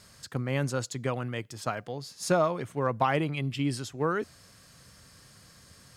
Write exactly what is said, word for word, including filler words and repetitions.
commands us to go and make disciples. So if we're abiding in Jesus' word,